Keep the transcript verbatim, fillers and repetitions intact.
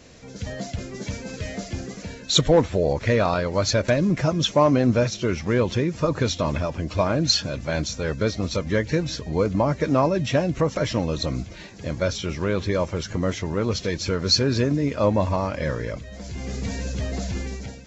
Support for K I O S F M comes from Investors Realty, focused on helping clients advance their business objectives with market knowledge and professionalism. Investors Realty offers commercial real estate services in the Omaha area.